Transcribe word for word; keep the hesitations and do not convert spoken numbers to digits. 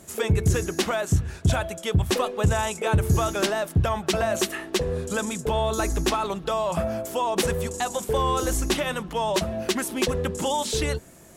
Finger to the press. Tried to give a fuck, but I ain't got a fuck left. I'm blessed. Let me ball like the Ballon d'Or. Forbes, if you ever fall, it's a cannonball. Miss me with the bullshit.